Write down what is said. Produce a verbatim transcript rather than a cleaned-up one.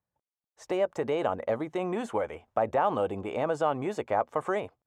Stay up to date on everything newsworthy by downloading the Amazon Music app for free